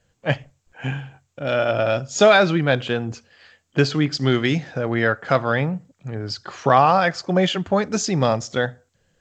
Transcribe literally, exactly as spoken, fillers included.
Uh, so as we mentioned, this week's movie that we are covering is Craw! Exclamation point, the Sea Monster.